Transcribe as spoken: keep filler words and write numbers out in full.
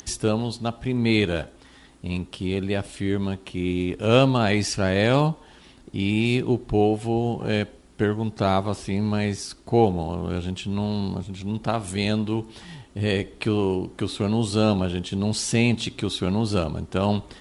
Estamos na primeira, em que ele afirma que ama a Israel, e o povo é, perguntava assim, mas como? A gente não a gente não está vendo é, que, o, que o Senhor nos ama, a gente não sente que o Senhor nos ama. Então,